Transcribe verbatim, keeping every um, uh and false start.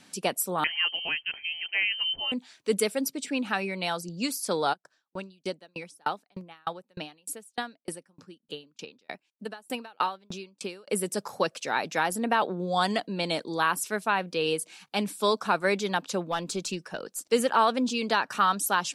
to get salon. The difference between how your nails used to look when you did them yourself and now with the Mani system is a complete game changer. The best thing about Olive and June too is it's a quick dry. Dries in about one minute, lasts for five days, and full coverage in up to one to two coats. Visit olive and june dot com slash